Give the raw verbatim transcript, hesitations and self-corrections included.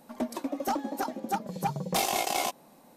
走走走走。